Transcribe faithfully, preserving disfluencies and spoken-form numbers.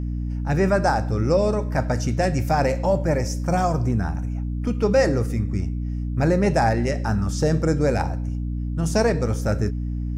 Aveva dato loro capacità di fare opere straordinarie. Tutto bello fin qui, ma le medaglie hanno sempre due lati. Non sarebbero state